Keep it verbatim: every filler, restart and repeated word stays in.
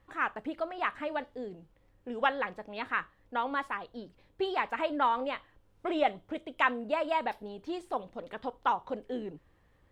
ค่ะแต่พี่ก็ไม่อยากให้วันอื่นหรือวันหลังจากนี้ค่ะน้องมาสายอีกพี่อยากจะให้น้องเนี่ยเปลี่ยนพฤติกรรมแย่ๆแบบนี้ที่ส่งผลกระทบต่อคนอื่น